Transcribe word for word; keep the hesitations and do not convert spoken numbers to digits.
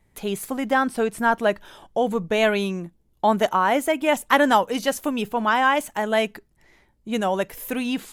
tastefully done, so it's not like overbearing on the eyes, I guess. I don't know. It's just for me, for my eyes, I like, you know, like three,